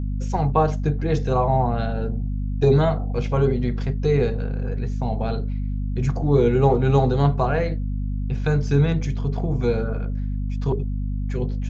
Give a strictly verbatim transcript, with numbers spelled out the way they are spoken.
cent balles, s'il te plaît, je te la rends euh, demain. Je vais lui lui prêter euh, les cent balles. Et du coup, euh, le, len- le lendemain, pareil. Et fin de semaine, tu te retrouves, euh, tu te, re- tu, re- tu